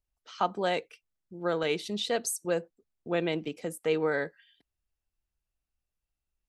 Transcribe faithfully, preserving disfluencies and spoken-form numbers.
public relationships with women because they were